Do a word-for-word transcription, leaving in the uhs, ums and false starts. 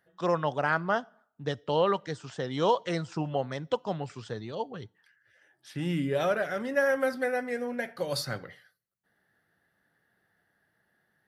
cronograma de todo lo que sucedió en su momento como sucedió, güey. Sí, ahora a mí nada más me da miedo una cosa, güey.